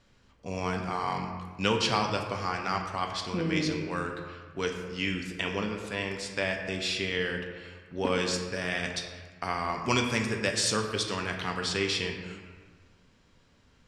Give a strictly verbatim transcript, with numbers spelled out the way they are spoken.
on um, No Child Left Behind, nonprofits doing mm-hmm. amazing work with youth. And one of the things that they shared was that, uh, one of the things that, that surfaced during that conversation